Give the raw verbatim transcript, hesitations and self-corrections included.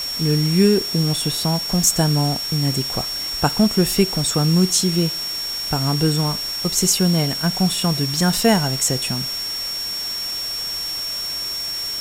le lieu où on se sent constamment inadéquat. Par contre, le fait qu'on soit motivé par un besoin obsessionnel, inconscient de bien faire avec Saturne,